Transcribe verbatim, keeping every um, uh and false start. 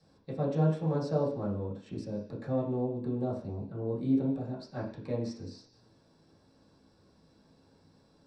"If I judge for myself, my lord," she said, "the cardinal will do nothing and will even perhaps act against us."